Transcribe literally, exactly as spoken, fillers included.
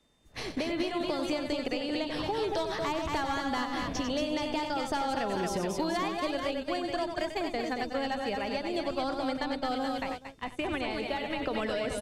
de vivir un concierto increíble junto a esta banda chilena que ha causado revolución. Kudai, el reencuentro presente en Santa Cruz de la Sierra. Yanine, por favor, coméntame todos los detalles. Así es, María del Carmen, como lo es.